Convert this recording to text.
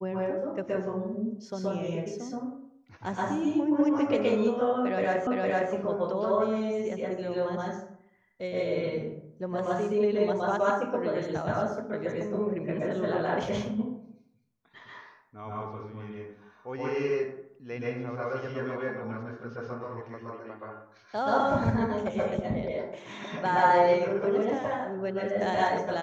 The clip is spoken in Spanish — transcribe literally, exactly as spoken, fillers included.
recuerdo que fue un soñé eso, así muy, muy pequeñito, pero así, pero así con botones y así lo más, eh, lo más simple, lo más básico, pero yo estaba súper feliz, es como mi primer celular. No, pues muy bien. Oye, Lenis, ahora sí ya me voy a comer, me está empezando a fluir la tripa. Oh, okay. Vale, muy buena está, muy buena está.